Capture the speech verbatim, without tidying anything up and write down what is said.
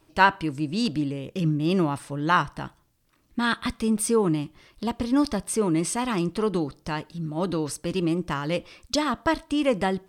più vivibile e meno affollata. Ma attenzione, la prenotazione sarà introdotta in modo sperimentale già a partire dal